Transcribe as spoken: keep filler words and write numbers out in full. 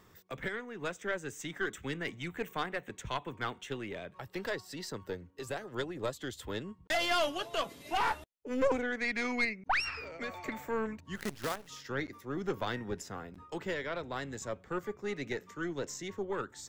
Apparently, Lester has a secret twin that you could find at the top of Mount Chiliad. I think I see something. Is that really Lester's twin? Hey, yo, what the fuck? What are they doing? Myth confirmed. You could drive straight through the Vinewood sign. Okay, I gotta line this up perfectly to get through. Let's see if it works.